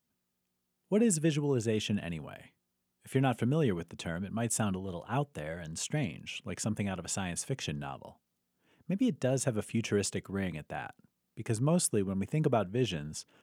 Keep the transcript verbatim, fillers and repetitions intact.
What is visualization anyway? If you're not familiar with the term, it might sound a little out there and strange, like something out of a science fiction novel. Maybe it does have a futuristic ring at that, because mostly when we think about visions,